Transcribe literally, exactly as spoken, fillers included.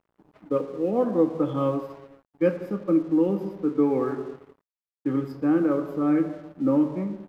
the owner of the house gets up and closes the door, she will stand outside knocking